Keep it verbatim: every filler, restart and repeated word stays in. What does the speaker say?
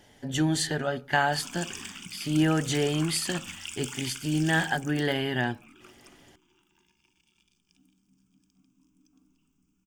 Aggiunsero al cast Theo James e Christina Aguilera.